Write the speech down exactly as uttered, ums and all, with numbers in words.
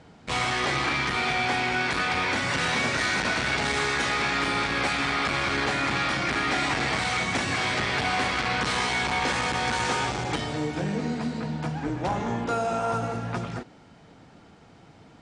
We wonder